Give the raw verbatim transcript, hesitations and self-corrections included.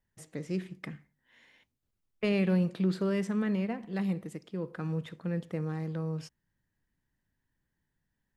específica. Pero incluso de esa manera, la gente se equivoca mucho con el tema de los